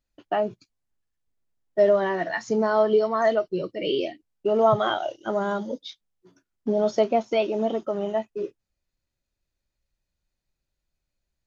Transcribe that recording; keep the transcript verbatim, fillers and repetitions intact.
Pero la verdad sí me ha dolido más de lo que yo creía. Yo lo amaba, lo amaba mucho. Yo no sé qué hacer, ¿qué me recomiendas tú?